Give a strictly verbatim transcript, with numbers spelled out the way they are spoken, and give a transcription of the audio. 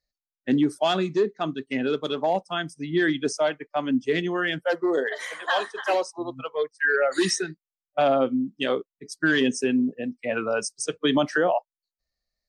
And you finally did come to Canada, but of all times of the year, you decided to come in January and February. And why don't you tell us a little bit about your uh, recent, um, you know, experience in, in Canada, specifically Montreal?